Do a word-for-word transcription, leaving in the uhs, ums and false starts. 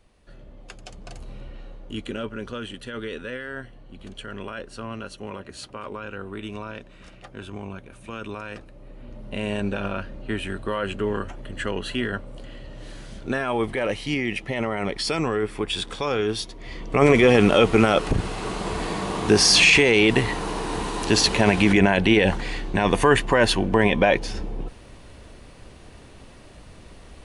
You can open and close your tailgate there. You can turn the lights on. That's more like a spotlight or a reading light. There's more like a floodlight. And uh, here's your garage door controls here. Now we've got a huge panoramic sunroof, which is closed. But I'm going to go ahead and open up this shade just to kind of give you an idea. Now the first press will bring it back to